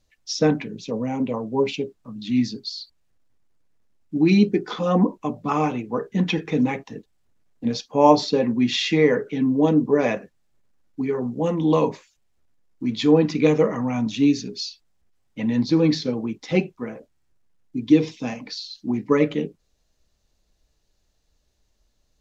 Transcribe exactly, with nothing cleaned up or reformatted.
centers around our worship of Jesus. We become a body. We're interconnected. And as Paul said, we share in one bread. We are one loaf. We join together around Jesus. And in doing so, we take bread. We give thanks. We break it.